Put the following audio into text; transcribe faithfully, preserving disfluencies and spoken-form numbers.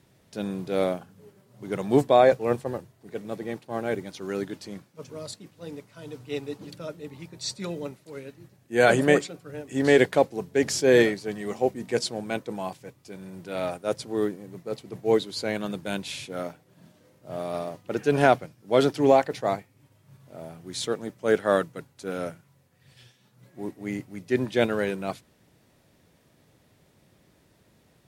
and uh, we got to move by it, learn from it. We got another game tomorrow night against a really good team. Bobrovsky playing the kind of game that you thought maybe he could steal one for you. Yeah, he made for him. he made a couple of big saves, and you would hope he'd get some momentum off it. And uh, that's where that's what the boys were saying on the bench. Uh, uh, but it didn't happen. It wasn't through lack of try. Uh, we certainly played hard, but uh, we we didn't generate enough.